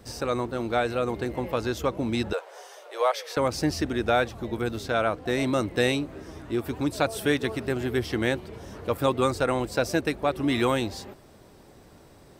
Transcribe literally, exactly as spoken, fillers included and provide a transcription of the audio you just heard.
Se ela não tem um gás, ela não tem como fazer sua comida. Eu acho que isso é uma sensibilidade que o governo do Ceará tem, mantém, e eu fico muito satisfeito aqui em termos de investimento, que ao final do ano serão sessenta e quatro milhões